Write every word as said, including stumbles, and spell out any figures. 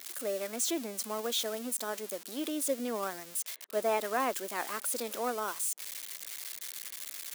Later, Mister Dinsmore was showing his daughter the beauties of New Orleans, where they had arrived without accident or loss.